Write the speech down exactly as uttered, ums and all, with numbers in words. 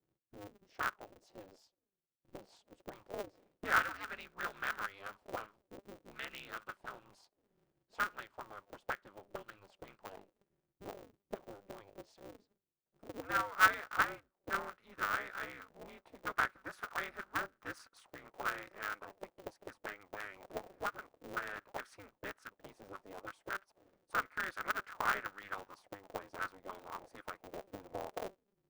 shackles his, his strength. Yeah, I don't have any real memory of, of many of the films, certainly from a perspective of building the screenplay that we're doing in this series. No, I, I don't either. I, I need to go back to this. I had read this screenplay, and I think Kiss Kiss Bang Bang. I haven't read, I've seen bits and pieces of the other scripts, so I'm curious. I'm going to try to read all the screenplays as we go along, see if I can get through them all.